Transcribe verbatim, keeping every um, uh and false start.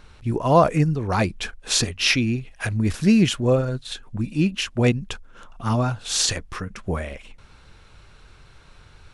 "You are in the right," said she, and with these words we each went our separate way.